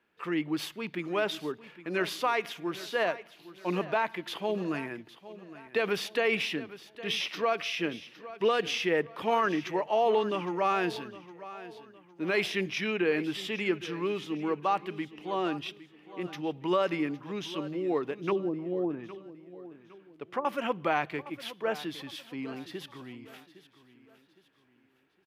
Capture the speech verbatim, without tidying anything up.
Krieg was sweeping westward, and their sights were set on Habakkuk's homeland. Devastation, destruction, bloodshed, carnage were all on the horizon. The nation Judah and the city of Jerusalem were about to be plunged into a bloody and gruesome war that no one wanted. The prophet Habakkuk expresses his feelings, his grief.